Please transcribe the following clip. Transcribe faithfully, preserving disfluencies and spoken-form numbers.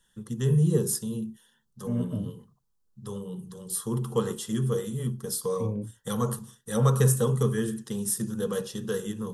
epidemia, assim, de Uhum. um, de um, de um surto coletivo aí, o pessoal. Sim. É uma, é uma questão que eu vejo que tem sido debatida aí